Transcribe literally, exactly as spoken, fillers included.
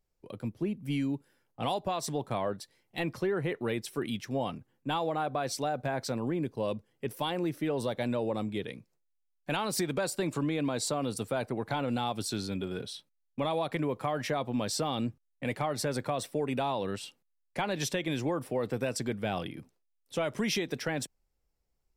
a complete view on all possible cards, and clear hit rates for each one. Now when I buy slab packs on Arena Club, it finally feels like I know what I'm getting. And honestly, the best thing for me and my son is the fact that we're kind of novices into this. When I walk into a card shop with my son, and a card says it costs forty dollars, kind of just taking his word for it that that's a good value. So I appreciate the transparency.